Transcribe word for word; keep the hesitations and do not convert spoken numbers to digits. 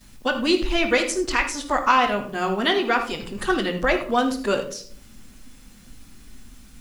What we pay rates and taxes for I don't know, when any ruffian can come in and break one's goods.